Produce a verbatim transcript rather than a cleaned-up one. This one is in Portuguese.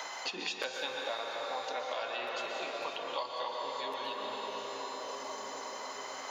Está sentado contra a parede enquanto toca um violino.